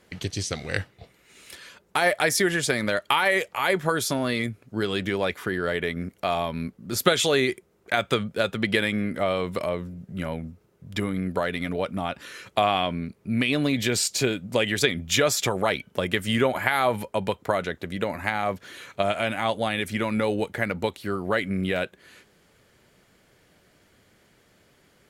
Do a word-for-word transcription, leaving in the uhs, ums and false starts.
get you somewhere. I, I see what you're saying there. I, I personally really do like free writing, um, especially at the at the beginning of, of you know, doing writing and whatnot, um, mainly just to, like you're saying, just to write. Like if you don't have a book project, if you don't have uh, an outline, if you don't know what kind of book you're writing yet,